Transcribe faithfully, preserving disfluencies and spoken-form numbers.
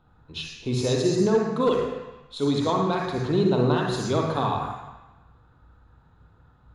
he says is no good, so he's gone back to clean the lamps of your car.